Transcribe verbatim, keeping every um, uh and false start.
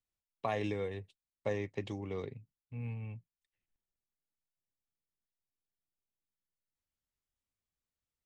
ไปเลยไปไปดูเลยอืม